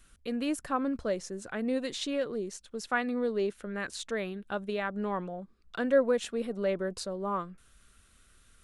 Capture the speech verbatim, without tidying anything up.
In these commonplaces, I knew that she, at least, was finding relief from that strain of the abnormal, under which we had labored so long.